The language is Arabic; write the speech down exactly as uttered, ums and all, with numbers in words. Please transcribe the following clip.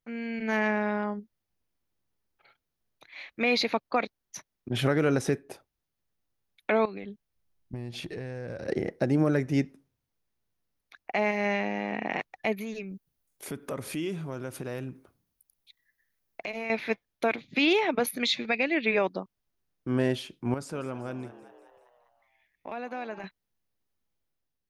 أمم، آه، ماشي فكرت. مش راجل ولا ست؟ راجل. مش آه قديم ولا جديد؟ آه قديم. في الترفيه ولا في العلم؟ آه في الترفيه بس مش في مجال الرياضة. ماشي، ممثل ولا مغني؟ ولا ده ولا ده.